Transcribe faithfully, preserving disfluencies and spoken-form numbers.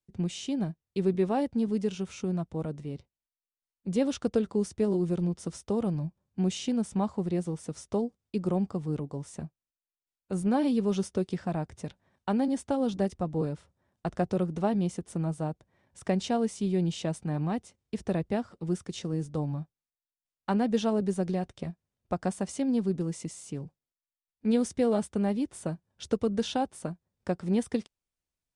мужчина и выбивает не выдержавшую напора дверь. Девушка только успела увернуться в сторону, мужчина смаху врезался в стол и громко выругался. Зная его жестокий характер, она не стала ждать побоев, от которых два месяца назад скончалась ее несчастная мать, и второпях выскочила из дома. Она бежала без оглядки, пока совсем не выбилась из сил. Не успела остановиться, чтобы отдышаться, как в нескольких